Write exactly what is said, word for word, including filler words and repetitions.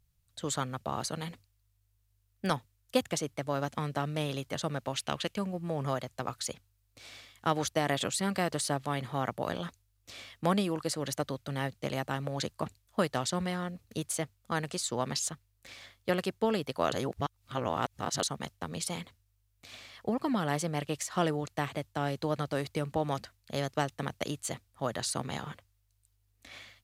Susanna Paasonen. No, ketkä sitten voivat antaa mailit ja somepostaukset jonkun muun hoidettavaksi? Avustajaresurssi on käytössään vain harvoilla. Moni julkisuudesta tuttu näyttelijä tai muusikko hoitaa someaan itse, ainakin Suomessa. Jollakin poliitikoilla jopa haluaa taas somettamiseen. Ulkomailla esimerkiksi Hollywood-tähdet tai tuotantoyhtiön pomot eivät välttämättä itse hoida someaan.